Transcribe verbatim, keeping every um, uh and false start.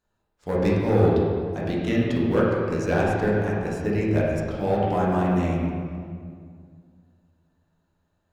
For behold, I begin to work disaster at the city that is called by my name.